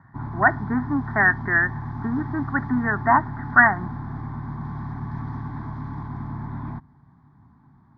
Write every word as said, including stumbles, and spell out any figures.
What Disney character do you think would be your best friend?